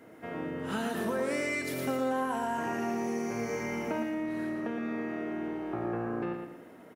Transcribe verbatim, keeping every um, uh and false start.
I'd wait for life.